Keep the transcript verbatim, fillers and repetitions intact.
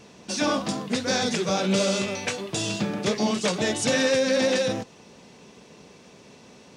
Il perd du valeur, tout le monde semble excès.